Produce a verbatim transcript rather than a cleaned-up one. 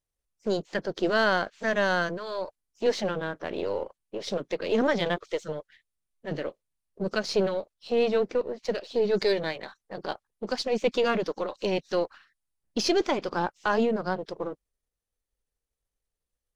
に行った時は、奈良の吉野のあたりを、吉野っていうか山じゃなくて、その、なんだろう、昔の平城京、違う、平城京じゃないな。なんか、昔の遺跡があるところ、えっと、石舞台とか、ああいうのがあるところ